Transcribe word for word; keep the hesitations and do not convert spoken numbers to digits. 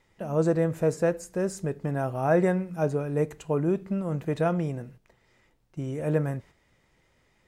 Außerdem versetzt es mit Mineralien, also Elektrolyten und Vitaminen. Die Elemente